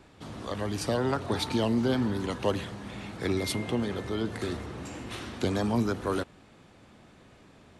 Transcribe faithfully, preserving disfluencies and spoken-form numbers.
Analizar la cuestión de migratoria, el asunto migratorio que tenemos de problema.